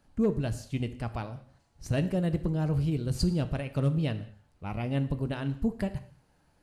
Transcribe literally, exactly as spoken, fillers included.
dua belas unit kapal. Selain karena dipengaruhi lesunya perekonomian, larangan penggunaan pukat